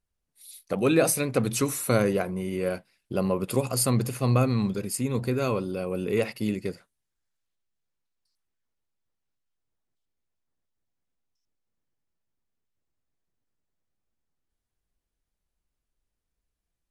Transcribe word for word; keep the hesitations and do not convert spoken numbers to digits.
طب قول لي اصلا انت بتشوف آه، يعني آه، لما بتروح اصلا بتفهم بقى من المدرسين وكده ولا ولا ايه؟ احكي لي كده.